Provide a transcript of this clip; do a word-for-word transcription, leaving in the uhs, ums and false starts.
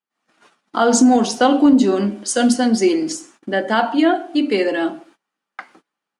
Els murs del conjunt són senzills, de tàpia i pedra.